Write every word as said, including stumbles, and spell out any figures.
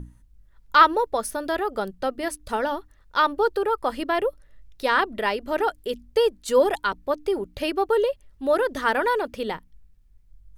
ଆମ ପସନ୍ଦର ଗନ୍ତବ୍ୟସ୍ଥଳ ଆମ୍ବତ୍ତୁର କହିବାରୁ କ୍ୟାବ୍ ଡ୍ରାଇଭର ଏତେ ଜୋର୍ ଆପତ୍ତି ଉଠେଇବ ବୋଲି ମୋର ଧାରଣା ନଥିଲା।